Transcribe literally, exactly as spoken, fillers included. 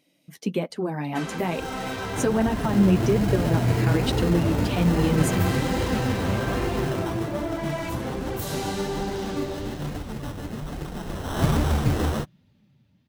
to get to where I am today. So when I finally did build up the courage to leave ten years